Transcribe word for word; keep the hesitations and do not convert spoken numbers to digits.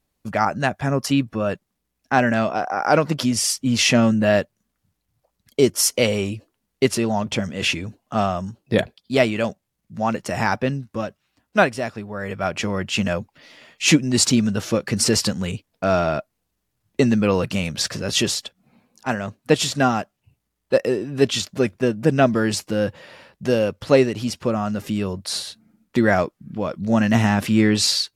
have gotten that penalty, but I don't know. I, I don't think he's he's shown that it's a it's a long-term issue. Um, yeah, yeah, you don't want it to happen, but I'm not exactly worried about George, you know, shooting this team in the foot consistently uh, in the middle of games, because that's just, I don't know, that's just not that. That just like the the numbers, the the play that he's put on the field throughout what one and a half years